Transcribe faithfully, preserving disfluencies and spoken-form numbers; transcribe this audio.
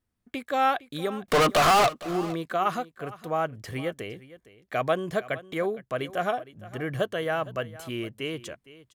कट्टिका इयं पुरतः ऊर्मिकाः कृत्वा ध्रियते, कबन्धकट्यौ परितः दृढतया बध्येते च।